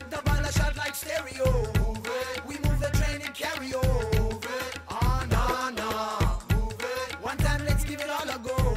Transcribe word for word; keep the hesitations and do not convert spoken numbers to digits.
The ball a shot like stereo. Move it. We move the train and carry on. Move it. On, on, on. Move it. One time, let's give it all a go.